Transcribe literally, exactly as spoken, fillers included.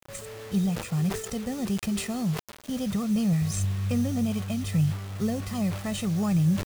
Electronic stability control. Heated door mirrors. Illuminated entry. Low tire pressure warning.